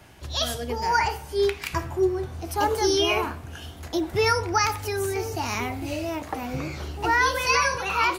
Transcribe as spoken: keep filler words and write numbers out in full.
Right, look at that. See, a cool. It's on it's the here. Block. It built west to the side. Well, we have